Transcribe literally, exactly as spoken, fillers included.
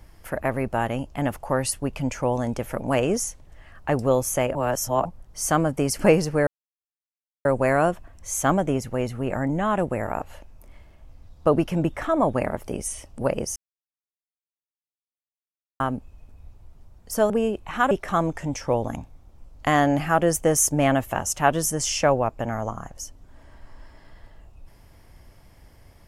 for everybody. And of course, we control in different ways. I will say well, some of these ways we're aware of, some of these ways we are not aware of. But we can become aware of these ways. Um, so we, how to become controlling? And how does this manifest? How does this show up in our lives?